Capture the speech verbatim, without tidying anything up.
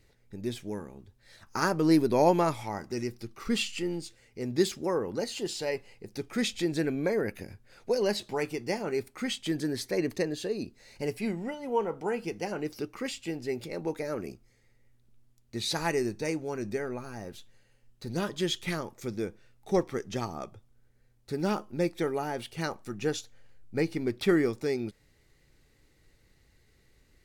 in this world. I believe with all my heart that if the Christians in this world, let's just say if the Christians in America, well, let's break it down. If Christians in the state of Tennessee, and if you really want to break it down, if the Christians in Campbell County decided that they wanted their lives to not just count for the corporate job, to not make their lives count for just making material things,